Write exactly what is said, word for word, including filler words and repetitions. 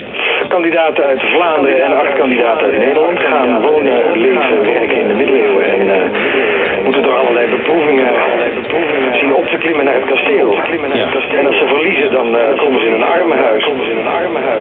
Kandidaten uit Vlaanderen en acht kandidaten uit Nederland gaan wonen, leven, werken in de middeleeuwen en uh, moeten door allerlei beproevingen zien op te klimmen naar het kasteel. Ja. En als ze verliezen, dan uh, komen ze in een armenhuis.